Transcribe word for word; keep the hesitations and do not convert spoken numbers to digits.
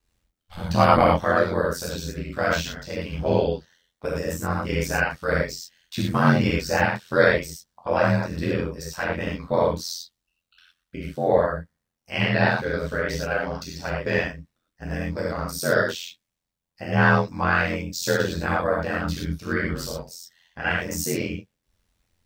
I'm talking about party words such as the depression or taking hold, but it's not the exact phrase. To find the exact phrase, all I have to do is type in quotes before and after the phrase that I want to type in, and then click on search, and now my search is now brought down to three results. And I can see